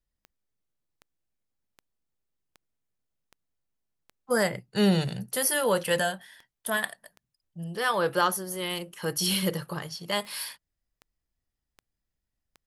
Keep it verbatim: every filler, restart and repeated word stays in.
对，嗯，就是我觉得专，嗯，这样我也不知道是不是因为科技业的关系，但